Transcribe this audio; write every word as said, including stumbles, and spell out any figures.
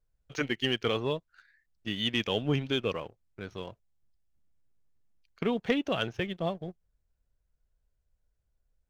같은 느낌이 들어서 이제 일이 너무 힘들더라고. 그래서 그리고 페이도 안 세기도 하고.